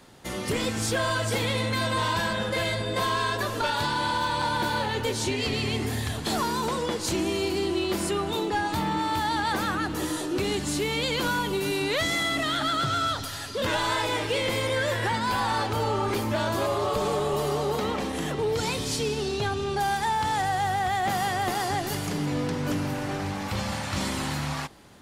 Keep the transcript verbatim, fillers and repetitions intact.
뒤처지면 안 된다는 말 대신 지금 이 순간 끝이 아니라 나의 길을 가고 있다고 외치면 돼.